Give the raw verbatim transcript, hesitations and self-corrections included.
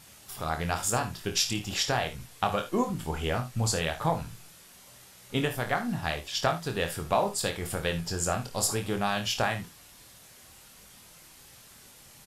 Frage nach Sand wird stetig steigen, aber irgendwoher muss er ja kommen. In der Vergangenheit stammte der für Bauzwecke verwendete Sand aus regionalen Stein